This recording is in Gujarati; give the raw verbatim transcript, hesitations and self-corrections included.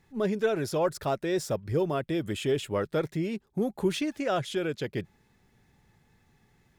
મહિન્દ્રા રિસોર્ટ્સ ખાતે સભ્યો માટે વિશેષ વળતરથી હું ખુશીથી આશ્ચર્યચકિત.